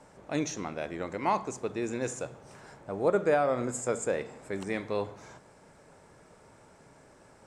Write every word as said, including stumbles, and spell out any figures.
Einshim on that. You don't get Malchus, but there's an Issa. Now what about on a Mitzvah say? For example,